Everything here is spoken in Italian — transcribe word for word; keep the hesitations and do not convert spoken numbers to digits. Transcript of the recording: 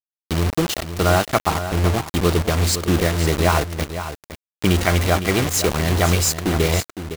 un concetto, dall'altra parte il negativo dobbiamo escluderne delle altre. Quindi tramite la prevenzione andiamo a escludere